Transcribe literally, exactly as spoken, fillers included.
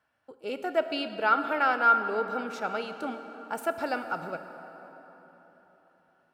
एतदपि ब्राह्मणानां लोभं शमयितुम् असफलम् अभवत्।